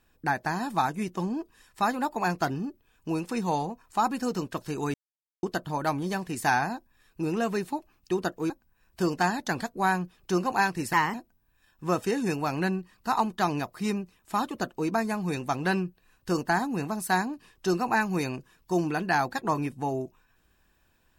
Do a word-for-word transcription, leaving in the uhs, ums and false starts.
Đại tá Võ Duy Tuấn, Phó Giám đốc Công an tỉnh, Nguyễn Phi Hổ, Phó Bí thư Thường trực Thị ủy, Chủ tịch Hội đồng Nhân dân thị xã, Nguyễn Lê Vi Phúc, Chủ tịch Ủy, Thượng tá Trần Khắc Quang, Trưởng Công an thị xã. Về phía huyện Vạn Ninh có ông Trần Ngọc Khiêm, Phó Chủ tịch Ủy ban nhân huyện Vạn Ninh, Thượng tá Nguyễn Văn Sáng, Trưởng Công an huyện cùng lãnh đạo các đội nghiệp vụ.